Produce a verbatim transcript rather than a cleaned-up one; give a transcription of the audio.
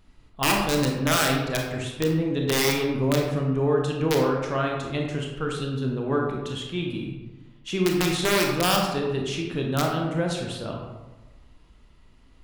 Often at night, after spending the day and going from door to door trying to interest persons in the work of Tuskegee, she would be so exhausted that she could not undress herself.